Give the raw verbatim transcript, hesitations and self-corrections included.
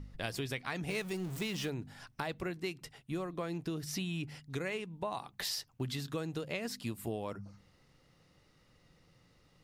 Uh, so he's like, I'm having vision. I predict you're going to see gray box, which is going to ask you for